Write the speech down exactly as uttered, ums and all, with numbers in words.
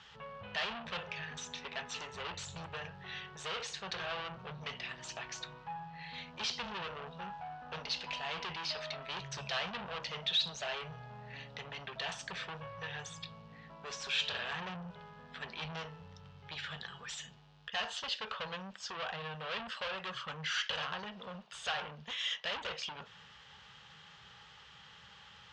Dein Podcast für ganz viel Selbstliebe, Selbstvertrauen und mentales Wachstum. Ich bin Leonore und ich begleite dich auf dem Weg zu deinem authentischen Sein, denn wenn du das gefunden hast, wirst du strahlen von innen wie von außen. Herzlich willkommen zu einer neuen Folge von Strahlen und Sein, dein Selbstliebe.